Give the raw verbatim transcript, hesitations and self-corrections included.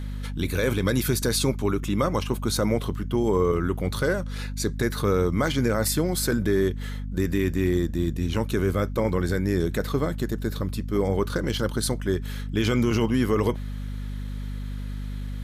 Les grèves, les manifestations pour le climat, moi je trouve que ça montre plutôt euh, le contraire. C'est peut-être euh, ma génération, celle des des, des des des des gens qui avaient vingt ans dans les années quatre-vingts, qui étaient peut-être un petit peu en retrait, mais j'ai l'impression que les les jeunes d'aujourd'hui veulent